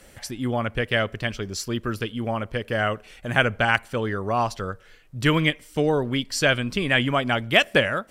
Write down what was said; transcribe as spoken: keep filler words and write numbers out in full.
that you want to pick out, potentially the sleepers that you want to pick out, and how to backfill your roster. Doing it for week seventeen. Now, you might not get there